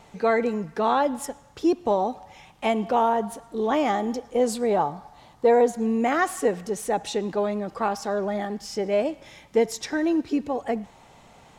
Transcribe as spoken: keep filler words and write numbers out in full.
regarding God's people and God's land, Israel. There is massive deception going across our land today that's turning people against